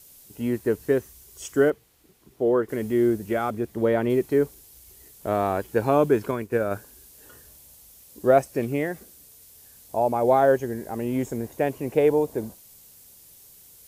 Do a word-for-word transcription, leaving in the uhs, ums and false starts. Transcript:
If you use the fifth strip, four is going to do the job just the way I need it to. Uh, the hub is going to rest in here. All my wires are going to, I'm going to use some extension cables to